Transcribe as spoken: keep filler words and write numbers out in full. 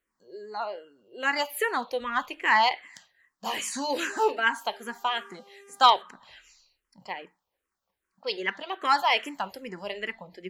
la, la reazione automatica è dai su, basta, cosa fate? Stop. Ok? Quindi la prima cosa è che intanto mi devo rendere conto di